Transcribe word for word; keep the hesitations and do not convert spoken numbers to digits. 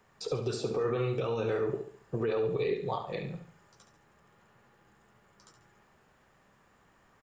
of the Suburban Bel Air railway line.